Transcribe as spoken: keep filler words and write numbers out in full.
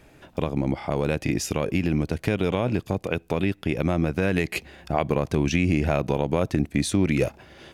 رغم محاولات إسرائيل المتكررة لقطع الطريق أمام ذلك عبر توجيهها ضربات في سوريا.